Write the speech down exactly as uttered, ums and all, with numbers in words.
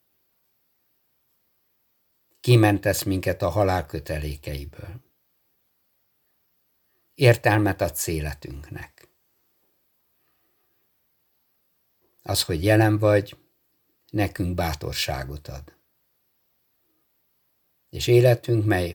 Kimentesz minket a halál kötelékeiből. Értelmet adsz életünknek. Az, hogy jelen vagy, nekünk bátorságot ad. És életünk, mely